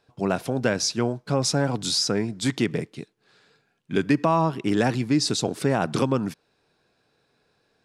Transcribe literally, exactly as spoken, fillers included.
pour la Fondation Cancer du sein du Québec. Le départ et l'arrivée se sont faits à Drummondville.